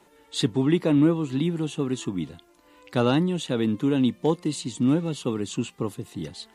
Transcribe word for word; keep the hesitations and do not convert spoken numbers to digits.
Se publican nuevos libros sobre su vida. Cada año se aventuran hipótesis nuevas sobre sus profecías.